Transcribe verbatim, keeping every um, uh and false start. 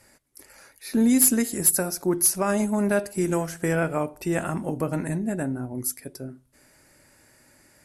Schließlich ist das gut zweihundert Kilo schwere Raubtier am oberen Ende der Nahrungskette.